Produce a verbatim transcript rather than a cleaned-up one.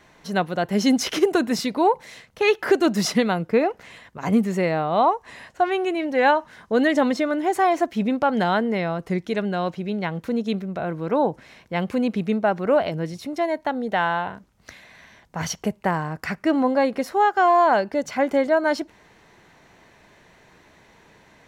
하시나 보다. 대신 치킨도 드시고 케이크도 드실 만큼 많이 드세요. 서민기 님도요. 오늘 점심은 회사에서 비빔밥 나왔네요. 들기름 넣어 비빈 양푼이 비빔밥으로 양푼이 비빔밥으로 에너지 충전했답니다. 맛있겠다. 가끔 뭔가 이렇게 소화가 잘 되려나 싶